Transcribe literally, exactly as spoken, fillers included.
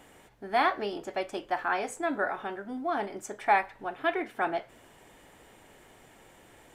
That means if I take the highest number, one hundred one, and subtract one hundred from it,